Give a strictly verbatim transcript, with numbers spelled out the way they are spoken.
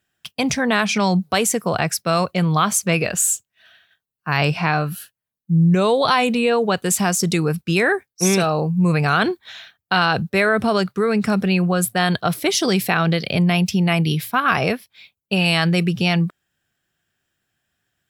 International Bicycle Expo in Las Vegas. I have no idea what this has to do with beer. Mm. So moving on. Uh, Bear Republic Brewing Company was then officially founded in nineteen ninety-five, and they began